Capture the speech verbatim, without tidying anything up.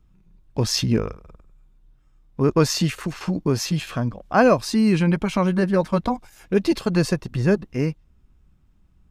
aussi, euh, aussi foufou, aussi fringant. Alors, si je n'ai pas changé d'avis entre-temps, le titre de cet épisode est